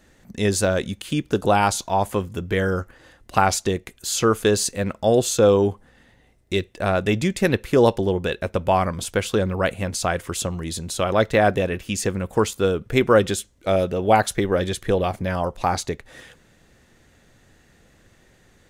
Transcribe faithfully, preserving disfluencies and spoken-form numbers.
is uh, you keep the glass off of the bare plastic surface, and also it uh, they do tend to peel up a little bit at the bottom, especially on the right hand side for some reason. So I like to add that adhesive, and of course the paper I just uh, the wax paper I just peeled off now, or plastic.